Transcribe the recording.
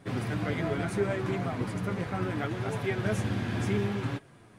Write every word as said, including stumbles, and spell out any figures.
Lo están trayendo a la ciudad de Lima o se están dejando en algunas tiendas sin